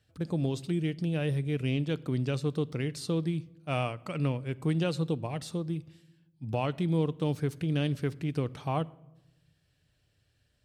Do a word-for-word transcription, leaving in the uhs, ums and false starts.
ਆਪਣੇ ਕੋਲ mostly rate ਨਹੀਂ ਆਏ ਹੈਗੇ। ਰੇਂਜ ਇਕਵੰਜਾ ਸੌ ਤੋਂ ਤ੍ਰੇਹਠ ਸੌ ਦੀ ਨੋ ਇਕਵੰਜਾ ਸੌ ਤੋਂ ਬਾਹਠ ਸੌ ਦੀ, ਬਾਲਟੀਮੋਰ ਤੋਂ ਫਿਫਟੀ ਨਾਈਨ ਫਿਫਟੀ ਤੋਂ ਅਠਾਹਠ